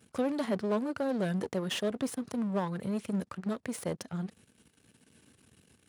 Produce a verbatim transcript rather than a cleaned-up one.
Clorinda had long ago learned that there was sure to be something wrong in anything that could not be said to Aunt